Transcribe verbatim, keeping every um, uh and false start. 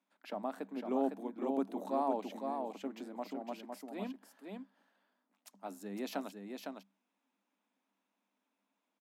כשהמערכת לא בטוחה או חושבת שזה משהו ממש אקסטרים, אז יש אנשים